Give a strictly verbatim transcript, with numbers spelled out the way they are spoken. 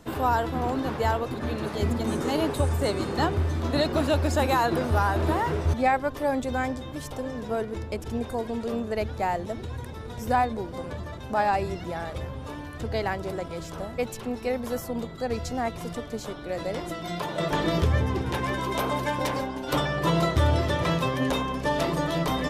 Fuar falan olunca Diyarbakır günlük etkinlikleri çok sevindim. Direkt koşa koşa geldim zaten. Diyarbakır'a önceden gitmiştim. Böyle bir etkinlik olduğunu duyunca direkt geldim. Güzel buldum. Bayağı iyiydi yani. Çok eğlenceli geçti. Etkinlikleri bize sundukları için herkese çok teşekkür ederiz.